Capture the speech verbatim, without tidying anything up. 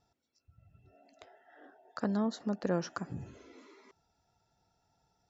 канал смотрешка